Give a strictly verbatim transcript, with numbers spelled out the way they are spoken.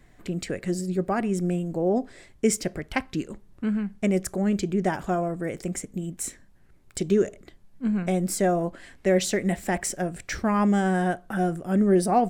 to it, because your body's main goal is to protect you. Mm-hmm. And it's going to do that however it thinks it needs to do it. Mm-hmm. And so there are certain effects of trauma, of unresolved